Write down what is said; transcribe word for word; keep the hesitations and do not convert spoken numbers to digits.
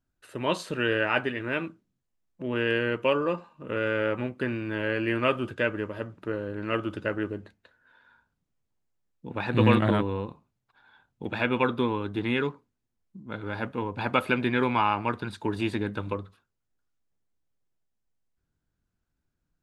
في مصر عادل إمام، وبره آه، ممكن آه، ليوناردو دي كابريو. بحب آه، ليوناردو دي كابريو جدا. وبحب امم برضو انا وبحب برضو دينيرو. بحب بحب أفلام دينيرو مع مارتن سكورسيزي جدا برضو.